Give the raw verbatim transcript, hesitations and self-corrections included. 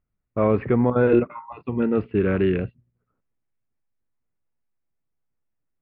¿A vos qué modelo más o menos tirarías?